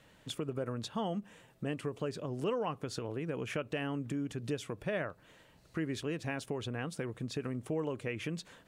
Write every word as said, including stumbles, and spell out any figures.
for the veterans' home meant to replace a Little Rock facility that was shut down due to disrepair. Previously, a task force announced they were considering four locations,